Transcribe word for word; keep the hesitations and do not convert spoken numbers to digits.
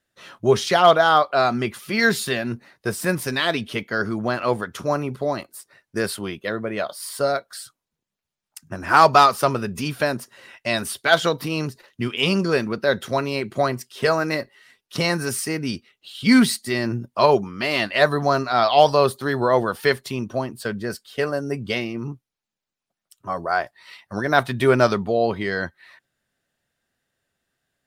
We'll shout out uh, McPherson, the Cincinnati kicker, who went over twenty points this week. Everybody else sucks. And how about some of the defense and special teams? New England with their twenty-eight points, killing it. Kansas City, Houston. Oh, man, everyone, uh, all those three were over fifteen points, so just killing the game. All right, and we're going to have to do another bowl here.